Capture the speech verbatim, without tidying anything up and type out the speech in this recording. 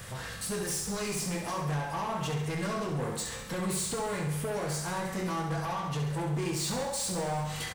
to the displacement of that object. In other words, the restoring force acting on the object will be so small